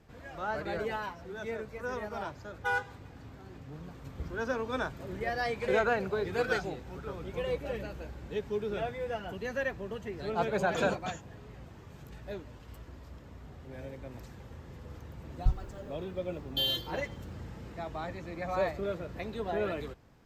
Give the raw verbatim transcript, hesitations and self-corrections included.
बस बढ़िया। Sir Surya sir रुको ना, सूर्या था इनको इधर देखो, इकडे इकडे एक फोटो सर, सूर्या सर एक फोटो चाहिए आपके साथ सर। पकड़ना, अरे क्या बात है सूर्या भाई, थैंक यू भाई।